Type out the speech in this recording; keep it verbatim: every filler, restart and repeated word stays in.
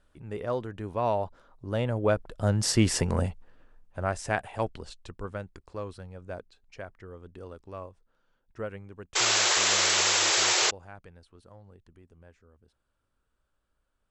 The elder Duval, Lena wept unceasingly, and I sat helpless to prevent the closing of that chapter of idyllic love, dreading the return of the young man whose ineffable happiness was only to be the measure of his